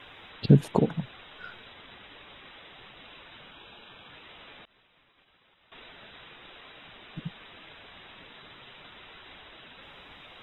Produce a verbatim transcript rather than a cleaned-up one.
結構。